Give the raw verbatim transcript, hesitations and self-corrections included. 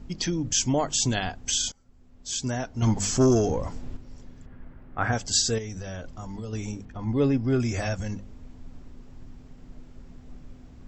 YouTube Smart Snaps, snap number four. I have to say that I'm really, I'm really, really having